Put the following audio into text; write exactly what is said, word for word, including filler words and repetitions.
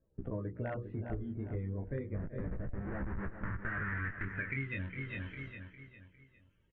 contro le classi politiche europee che non sono state in grado di affrontare questa crisi.